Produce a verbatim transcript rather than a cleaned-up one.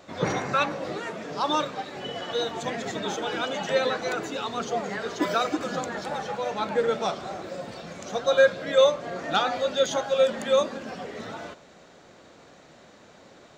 সন্তান আমার সংসদ সদস্য, মানে আমি যে এলাকায় আছি আমার সংসদ সদস্য, যার মতো সংসদ সদস্য পাওয়া ভাগ্যের ব্যাপার। সকলের প্রিয়, নারায়ণগঞ্জের সকলের প্রিয়